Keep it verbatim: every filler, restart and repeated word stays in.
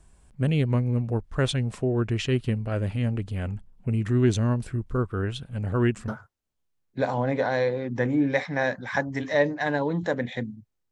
Many among them were pressing forward to shake him by the hand again when he drew his arm through Perker's and hurried from. لا هو نجا دليل اللي احنا لحد الآن أنا وأنت بنحبه.